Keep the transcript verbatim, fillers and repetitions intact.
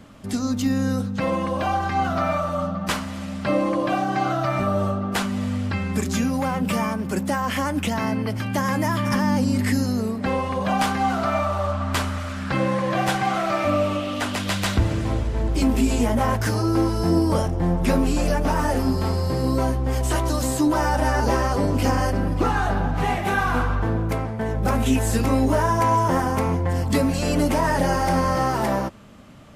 Tujuh perjuangkan, pertahankan tanah airku. Impian aku gemilang baru, satu suara laungkan. Bangkit semua demi negara.